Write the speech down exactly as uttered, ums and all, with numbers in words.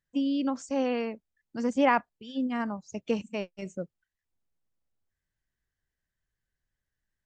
Sí, no sé, no sé si era piña, no sé qué es eso.